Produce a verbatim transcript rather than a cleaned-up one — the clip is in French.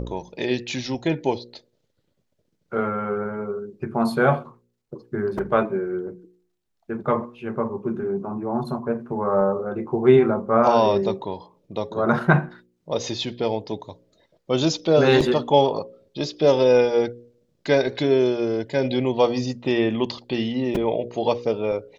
D'accord. Et tu joues quel poste? Euh, défenseur, parce que j'ai pas de, j'ai pas, j'ai pas beaucoup de, d'endurance en fait pour euh, aller courir là-bas Ah, et d'accord, d'accord. voilà. Ah, c'est super en tout cas. Bah, j'espère, Mais j'espère j'ai, qu'on, j'espère euh, qu'un que- qu'un de nous va visiter l'autre pays et on pourra faire euh,